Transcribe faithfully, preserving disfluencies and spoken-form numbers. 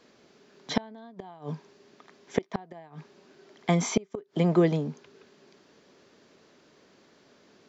Chana Dal, Fritada, and Seafood Linguine.